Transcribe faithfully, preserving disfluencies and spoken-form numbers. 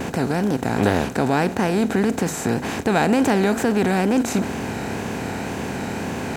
다고 합니다. 네. 그러니까 와이파이, 블루투스, 또 많은 전력 소비를 하는 집